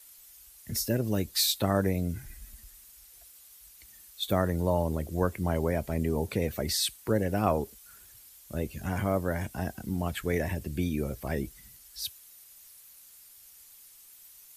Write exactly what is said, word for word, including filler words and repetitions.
instead of like starting starting low and like working my way up, I knew, okay, if I spread it out, like however I, I, much weight I had to beat you, if I